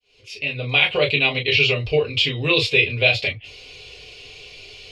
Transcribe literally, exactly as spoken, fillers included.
And the macroeconomic issues are important to real estate investing.